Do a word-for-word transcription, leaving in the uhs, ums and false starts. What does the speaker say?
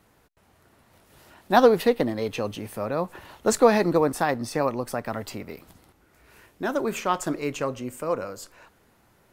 Now that we've taken an H L G photo, let's go ahead and go inside and see how it looks like on our T V. Now that we've shot some H L G photos,